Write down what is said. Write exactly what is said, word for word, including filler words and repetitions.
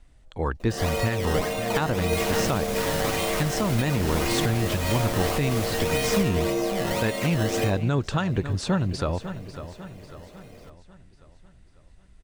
or disentangle it out of the sight. And so many were the strange and wonderful things to be seen that Amos had no time to concern himself